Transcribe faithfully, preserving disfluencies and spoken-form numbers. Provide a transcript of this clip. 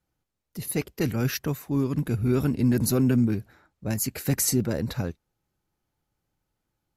Defekte Leuchtstoffröhren gehören in den Sondemüll, weil sie Quecksilber enthalten.